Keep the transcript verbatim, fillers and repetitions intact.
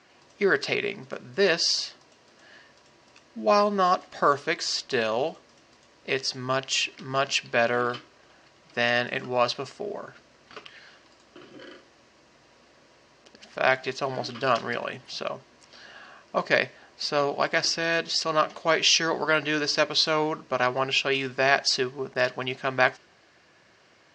irritating. But this, while not perfect still, it's much, much better than it was before. In fact, it's almost done, really. So, okay. So, like I said, still not quite sure what we're going to do this episode, but I want to show you that so that when you come back